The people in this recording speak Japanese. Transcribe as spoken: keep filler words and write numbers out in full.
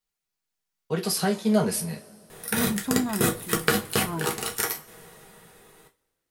割と最近なんですね。うん、そうなんですよ。はい。